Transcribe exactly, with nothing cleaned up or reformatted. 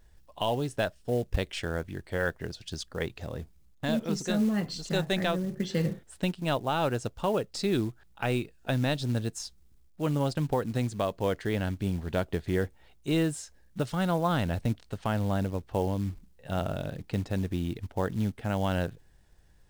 always that full picture of your characters, which is great, Kelly. Thank you so gonna, much, Jeff. Think I out, really appreciate it. Thinking out loud as a poet, too, I, I imagine that it's one of the most important things about poetry, and I'm being reductive here, is the final line. I think that the final line of a poem uh, can tend to be important. You kind of want to